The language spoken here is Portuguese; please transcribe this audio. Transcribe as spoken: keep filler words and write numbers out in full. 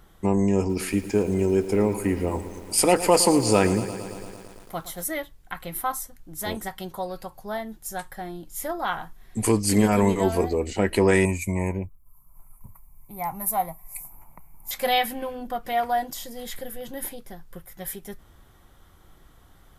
A minha fita, a minha letra é horrível. Será que faço um desenho? Podes fazer. Há quem faça desenhos, há quem cola autocolantes, há quem, sei lá. Vou desenhar um elevador, já que ele é engenheiro. Yeah, mas olha, escreve num papel antes de escreveres na fita, porque na fita